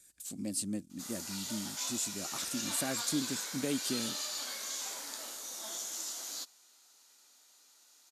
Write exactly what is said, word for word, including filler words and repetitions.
voor mensen met, ja, die, die tussen de achttien en vijfentwintig een beetje